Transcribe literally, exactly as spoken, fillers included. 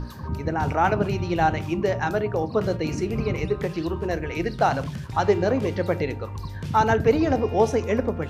இதனால் ராணுவ ரீதியிலான இந்த அமெரிக்க ஒப்பந்தத்தை சிவிலியன் எதிர்க்கட்சி உறுப்பினர்கள் எதிர்த்தாலும் அது நிறைவேற்றப்பட்டிருக்கும். ஆனால் பெரிய அளவு ஓசை எழுப்பப்பட்டு